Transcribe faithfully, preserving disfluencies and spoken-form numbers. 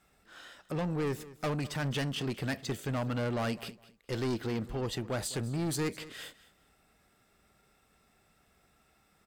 Along with only tangentially connected phenomena like illegally imported Western music,